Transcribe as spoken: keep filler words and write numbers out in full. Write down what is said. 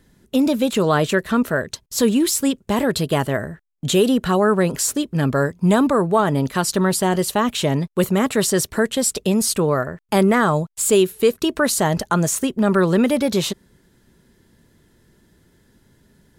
Individualize your comfort so you sleep better together. J D Power ranks Sleep Number number one in customer satisfaction with mattresses purchased in-store. And now, save fifty percent on the Sleep Number limited edition.